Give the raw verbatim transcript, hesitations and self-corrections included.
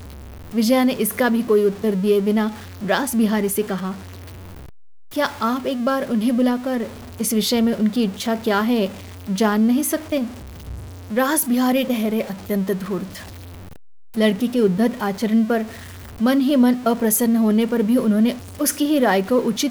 विजया ने इसका भी कोई उत्तर दिए बिना रास बिहारी से कहा, क्या आप एक बार उन्हें बुलाकर इस विषय में उनकी इच्छा क्या है जान नहीं सकते? रास बिहारी ठहरे अत्यंत धूर्त। लड़की के उद्धत आचरण पर मन ही मन अप्रसन्न होने पर भी उन्होंने उसकी ही राय को उचित